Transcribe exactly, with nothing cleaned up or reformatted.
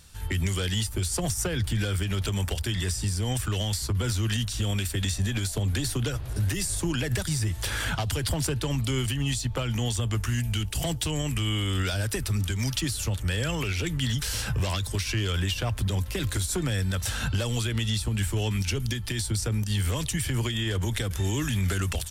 Une nouvelle liste sans celle qu'il avait notamment portée il y a six ans. Florence Basoli qui a en effet décidé de s'en désolidariser. Après trente-sept ans de vie municipale, dans un peu plus de trente ans de, à la tête de Moutier-sous-Chantemerle, Jacques Billy va raccrocher l'écharpe dans quelques semaines. La onzième édition du forum Job d'été ce samedi vingt-huit février à Bocapole. Une belle opportunité